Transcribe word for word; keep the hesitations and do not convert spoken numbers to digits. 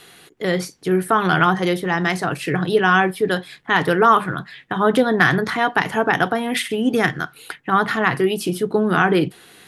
呃，就是放了，然后他就去来买小吃，然后一来二去的，他俩就唠上了。然后这个男的他要摆摊儿摆到半夜十一点呢，然后他俩就一起去公园里